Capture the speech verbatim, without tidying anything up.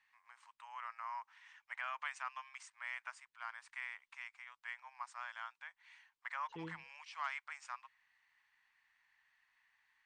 mi futuro, ¿no? Me he quedado pensando en mis metas y planes que, que, que yo tengo más adelante. Me he quedado como que Sí. mucho ahí pensando